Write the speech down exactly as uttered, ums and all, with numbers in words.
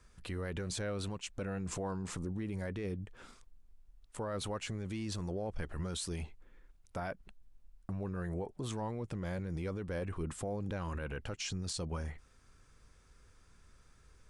you, I don't say I was much better informed for the reading I did, for I was watching the V's on the wallpaper mostly. That, and wondering what was wrong with the man in the other bed who had fallen down at a touch in the subway.